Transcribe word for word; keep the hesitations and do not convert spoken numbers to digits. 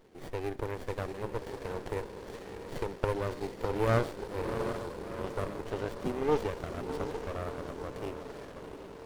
y seguir por este camino, porque creo que siempre las victorias eh, nos dan muchos estímulos y acabar esa temporada ganando aquí